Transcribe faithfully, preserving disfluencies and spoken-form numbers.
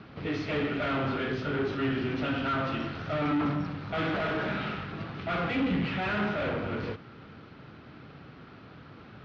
escape the bounds of its, of its reader's intentionality. Um, I, I, I think you can fail politically.